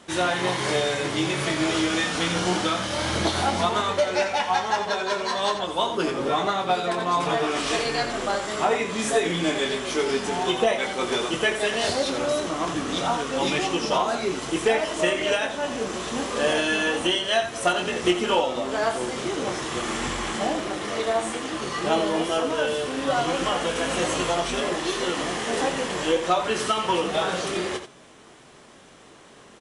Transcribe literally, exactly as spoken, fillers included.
Dizayn'ın e, yeni filmin yönetmeni burada. Ana haberler, ana haberler onu almadı. Vallahi ana haberler onu almadı önce. Hayır biz de ünlenelim şöhretim. İpek, İpek seni... O meşgul şu an. İpek, sevgiler. Ee, Zeynep, sana Bekiroğlu. Rahatsız ediyor mu? Rahatsız ediyor mu? Yani onlar duyulmaz. Ben sesini bana şöyle mi? Kabristan bulur.